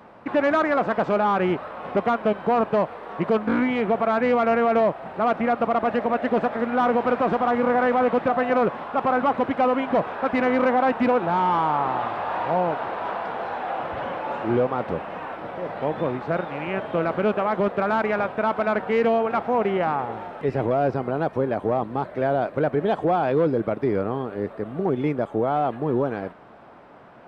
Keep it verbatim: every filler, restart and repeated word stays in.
En el área la saca Solari, tocando en corto y con riesgo para Arévalo. Arévalo la va tirando para Pacheco. Pacheco saca en largo, pelotazo para Aguirre Garay, va de contra Peñarol, la para el Vasco, pica Domingo, la tiene Aguirre Garay, tiró la... Oh. Lo mató. Qué poco discernimiento, la pelota va contra el área, la atrapa el arquero Laforia. Esa jugada de Zambrana fue la jugada más clara, fue la primera jugada de gol del partido, ¿no? Este, muy linda jugada, muy buena.